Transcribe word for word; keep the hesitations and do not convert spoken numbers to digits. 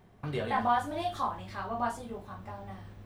แต่บอสไม่ได้ขอนี่ค่ะว่าบอสจะดูความก้าวหน้า